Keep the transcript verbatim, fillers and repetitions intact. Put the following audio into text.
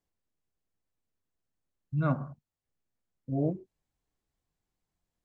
Não. O